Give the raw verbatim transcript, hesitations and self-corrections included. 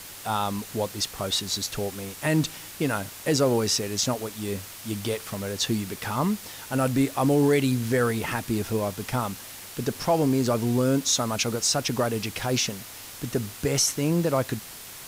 um, what this process has taught me. And, you know, as I've always said, it's not what you, you get from it, it's who you become. And I'd be, I'm already very happy of who I've become. But the problem is I've learned so much. I've got such a great education. But the best thing that I could